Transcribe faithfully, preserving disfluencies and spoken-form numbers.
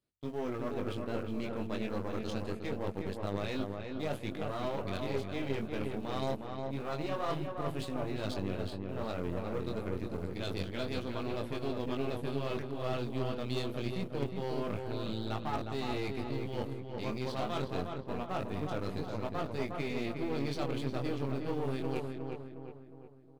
Tuvo el honor de presentar mi compañero Roberto Sánchez, qué guapo que estaba él, y acicalado, qué bien perfumado, irradiaba profesionalidad, señores, una maravilla. Roberto, te felicito. Gracias, gracias, don Manuel Acedo, don Manuel Acedo, al cual yo también felicito por la parte que tuvo en esa parte, por la parte, muchas gracias, por la parte que tuvo en esa presentación, sobre todo de nuevo.